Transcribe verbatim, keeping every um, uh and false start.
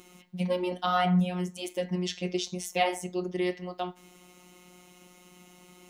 витамин А не воздействует на межклеточные связи, благодаря этому там